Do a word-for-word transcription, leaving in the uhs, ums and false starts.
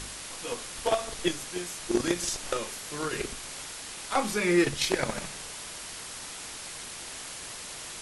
The fuck is this list of three? I'm sitting here chilling.